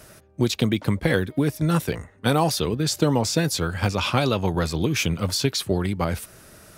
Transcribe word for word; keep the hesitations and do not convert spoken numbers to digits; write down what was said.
which can be compared with nothing. And also, this thermal sensor has a high-level resolution of six forty by